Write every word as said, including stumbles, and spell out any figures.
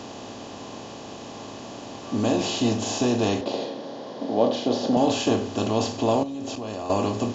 Melchizedek watched a small ship that was plowing its way out of the